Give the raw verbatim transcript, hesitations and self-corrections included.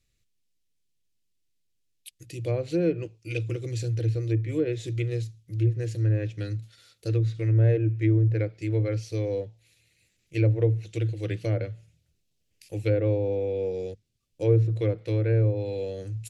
Di base, no- la- quello che mi sta interessando di più è il business, business management, dato che secondo me è il più interattivo verso il lavoro futuro che vorrei fare, ovvero o il procuratore o